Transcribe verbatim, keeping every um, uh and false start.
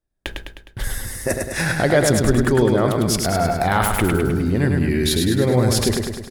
I got some pretty cool announcements uh, after the interview, so you're going to want to stick